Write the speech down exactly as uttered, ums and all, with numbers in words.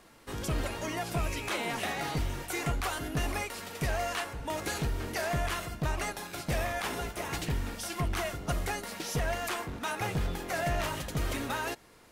좀 더 울려 퍼지게 들어봐 내 make 모든 걸 많은 걸 주목해 attention 좀 맘을